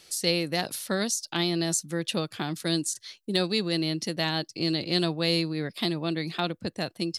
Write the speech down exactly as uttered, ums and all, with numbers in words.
say that first I N S virtual conference, you know, we went into that in a in a way we were kind of wondering how to put that thing